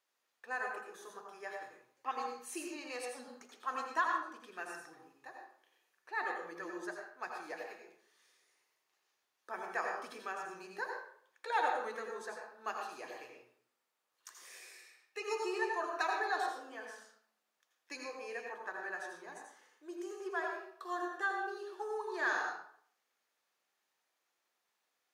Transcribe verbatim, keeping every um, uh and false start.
Claro que usó maquillaje para me, me dar un tique más bonita. Claro que me usa maquillaje. Para me dar un tique más bonita. Claro que me usa maquillaje. Tengo que ir a cortarme las uñas. Tengo que ir a cortarme las uñas. Mi Tinti va a cortar mi uña.